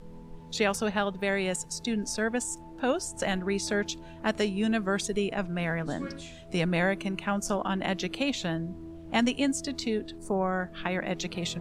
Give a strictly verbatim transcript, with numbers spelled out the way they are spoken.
She also held various student service posts and research at the University of Maryland, the American Council on Education, and the Institute for Higher Education